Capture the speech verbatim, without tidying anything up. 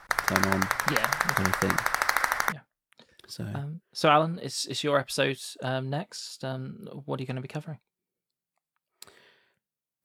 going on. Yeah. Kind of thing. Yeah. So, um, so Alan, it's it's your episode um, next. Um, what are you going to be covering?